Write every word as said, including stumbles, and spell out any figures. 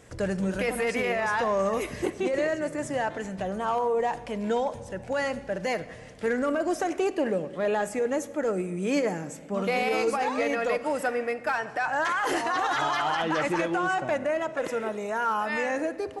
actores muy reconocidos todos, vienen a nuestra ciudad a presentar una obra que no se pueden perder. Pero no me gusta el título, Relaciones Prohibidas. Por ¿Qué? Dios que no le gusta, a mí me encanta. Ay, es que todo gusta. Depende de la personalidad. A mí ese tipo